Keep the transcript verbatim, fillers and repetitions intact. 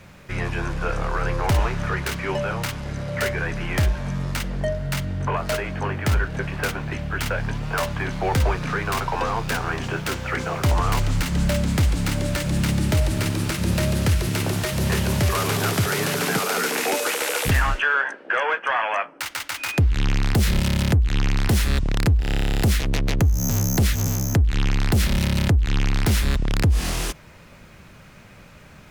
The engines uh, running normally, three good fuel cells, three good A P Us. Velocity twenty-two hundred fifty-seven feet per second. Altitude four point three nautical miles. Downrange distance three nautical miles. Engine throttling up, three engine now at one hundred four percent. Challenger, go and throttle up.